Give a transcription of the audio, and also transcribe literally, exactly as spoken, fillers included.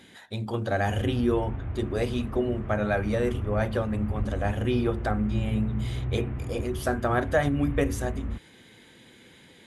encontrarás río, te puedes ir como para la vía de Riohacha, donde encontrarás ríos también. Eh, eh, Santa Marta es muy versátil